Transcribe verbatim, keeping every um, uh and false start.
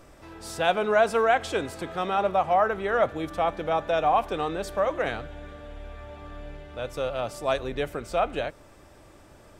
Seven resurrections to come out of the heart of Europe. We've talked about that often on this program. That's a, a slightly different subject.